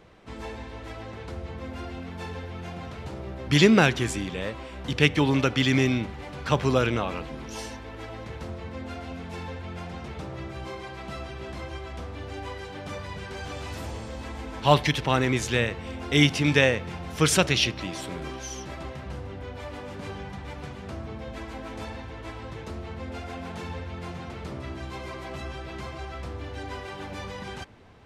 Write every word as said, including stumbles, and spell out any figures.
Bilim Merkezi ile İpek Yolu'nda bilimin kapılarını aralıyoruz. Halk kütüphanemizle eğitimde fırsat eşitliği sunuyoruz.